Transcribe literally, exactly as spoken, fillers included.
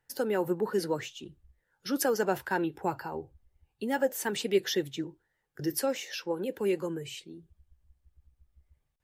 Często miał wybuchy złości. Rzucał zabawkami, płakał i nawet sam siebie krzywdził, gdy coś szło nie po jego myśli.